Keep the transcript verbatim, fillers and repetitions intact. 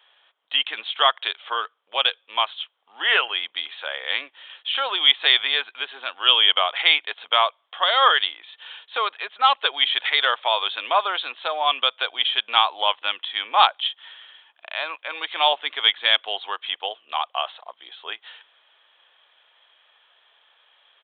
deconstruct it for what it must really be saying, surely we say this isn't really about hate, it's about priorities. So it's not that we should hate our fathers and mothers and so on, but that we should not love them too much. And, and we can all think of examples where people, not us obviously,